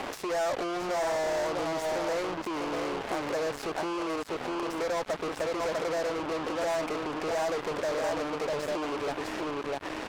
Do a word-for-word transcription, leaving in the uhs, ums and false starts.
sia uno degli strumenti attraverso cui l'Europa può riuscire a trovare un'identità anche culturale che troverà nel modo da costruirla.